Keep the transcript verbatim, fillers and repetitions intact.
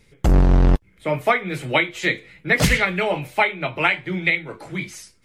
So I'm fighting this white chick. Next thing I know, I'm fighting a black dude named Raquise.